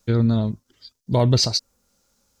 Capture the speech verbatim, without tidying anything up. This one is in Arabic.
غير ان انا بقعد بس على